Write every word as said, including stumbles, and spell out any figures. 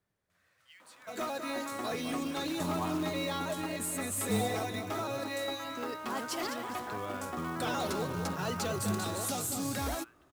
करे आयु नहीं हम में यार से शेयर करे। अच्छा का हो हाल चाल सुनाओ ससुरा